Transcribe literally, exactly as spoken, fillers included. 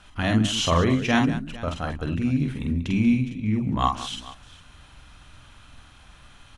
I am sorry, Janet, but I believe indeed you must.